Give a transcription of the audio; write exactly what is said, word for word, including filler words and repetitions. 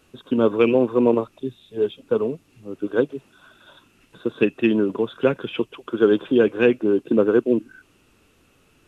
Ce qui m'a vraiment, vraiment marqué, c'est Agite Talon de Greg. Ça, ça a été une grosse claque, surtout que j'avais écrit à Greg qui m'avait répondu.